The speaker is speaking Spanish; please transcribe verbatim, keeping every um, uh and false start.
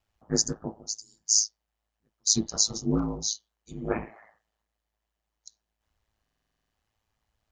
es de pocos días. Deposita sus huevos y muere.